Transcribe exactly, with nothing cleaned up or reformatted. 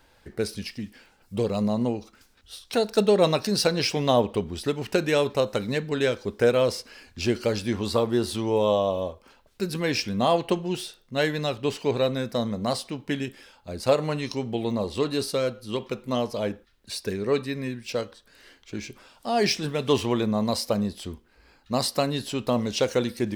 Pesničky Dorananov. Skrátka Dorana, kým sa nešlo na autobus, lebo vtedy autá tak neboli ako teraz, že každý ho zaviezú a teď sme išli na autobus, na Ivinách do Skohrané, tam sme nastúpili, aj z harmonikou, bolo nás zo desať, zo pätnásť, aj z tej rodiny však. A išli sme do Zvolena na stanicu. Na stanicu, tam sme čakali, kedy